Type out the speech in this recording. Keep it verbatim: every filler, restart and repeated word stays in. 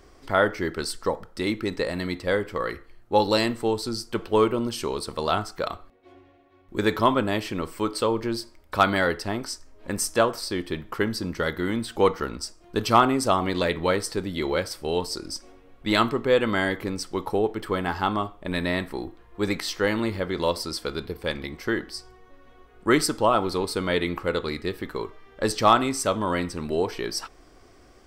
Paratroopers dropped deep into enemy territory, while land forces deployed on the shores of Alaska. With a combination of foot soldiers, Chimera tanks, and stealth-suited Crimson Dragoon squadrons, the Chinese army laid waste to the U S forces. The unprepared Americans were caught between a hammer and an anvil, with extremely heavy losses for the defending troops. Resupply was also made incredibly difficult, as Chinese submarines and warships